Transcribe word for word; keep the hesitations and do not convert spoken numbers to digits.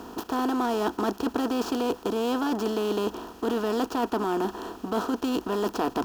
സംസ്ഥാനമായ മധ്യപ്രദേശിലെ രേവ ജില്ലയിലെ ഒരു വെള്ളച്ചാട്ടമാണ് ബഹുതി വെള്ളച്ചാട്ടം.